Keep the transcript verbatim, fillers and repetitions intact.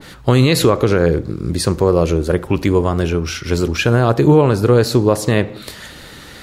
Oni nie sú akože, by som povedal, že zrekultivované, že už že zrušené, ale tie uholné zdroje sú vlastne